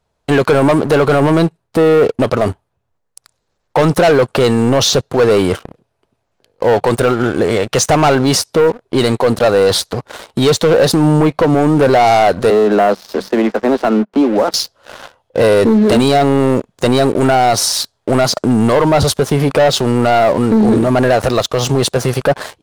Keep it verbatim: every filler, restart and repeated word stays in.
en lo que normal, de lo que normalmente... No, perdón. Contra lo que no se puede ir. O contra el, que está mal visto ir en contra de esto. Y esto es muy común de, la, de las civilizaciones antiguas. Eh, uh-huh. Tenían, tenían unas... unas normas específicas, una, un, uh-huh. una manera de hacer las cosas muy específica,